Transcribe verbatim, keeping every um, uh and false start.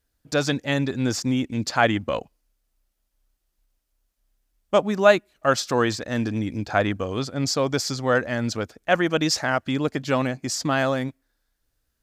doesn't end in this neat and tidy bow. But we like our stories to end in neat and tidy bows, and so this is where it ends with everybody's happy. Look at Jonah, he's smiling.